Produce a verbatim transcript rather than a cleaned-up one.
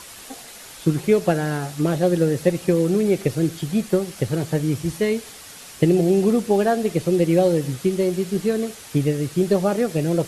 surgió para, más allá de lo de Sergio Núñez, que son chiquitos, que son hasta dieciséis, tenemos un grupo grande que son derivados de distintas instituciones y de distintos barrios que no los